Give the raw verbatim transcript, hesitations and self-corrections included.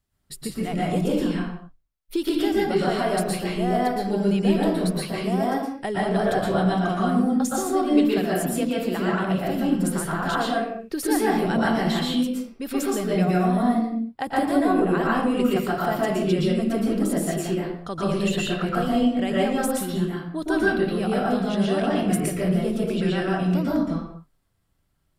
استثنائيتها في كتاب ضحايا المستحيلات ومذنبات المستحيلات المرأة أمام القانون الصادر بالفرنسية في العام ألفين وتسعة عشر تساهم أمام الحشيد بفصل بعنوان التنوع العام للثقافات الجريمة المتسلسلة، قضية الشقيقتين ريا وسكينة، وتربط هي أيضا جرائم اسكندرية بجرائم طنطا.